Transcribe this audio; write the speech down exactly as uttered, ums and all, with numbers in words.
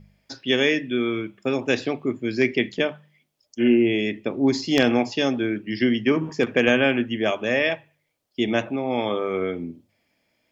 inspiré de présentations que faisait quelqu'un qui est aussi un ancien de, du jeu vidéo, qui s'appelle Alain Le Diverdère, qui est maintenant euh,